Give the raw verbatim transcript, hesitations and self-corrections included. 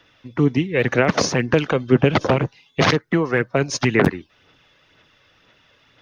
into the aircraft's central computer for effective weapons delivery.